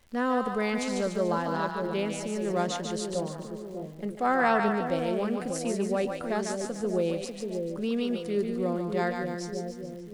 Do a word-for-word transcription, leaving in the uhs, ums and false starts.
Now the branches of the lilac were dancing in the rush of the storm, and far out in the bay one could see the white crests of the waves gleaming through the growing darkness.